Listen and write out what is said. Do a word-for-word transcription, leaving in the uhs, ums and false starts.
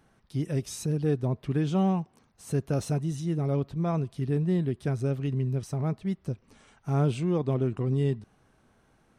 qui excellait dans tous les genres. C'est à Saint-Dizier, dans la Haute-Marne, qu'il est né le quinze avril mille neuf cent vingt-huit, un jour dans le grenier